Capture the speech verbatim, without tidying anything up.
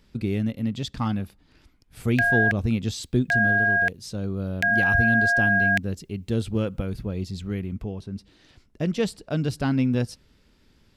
and it, and it just kind of free-falled. I think it just spooked him a little bit. So, uh, yeah, I think understanding that it does work both ways is really important. And just understanding that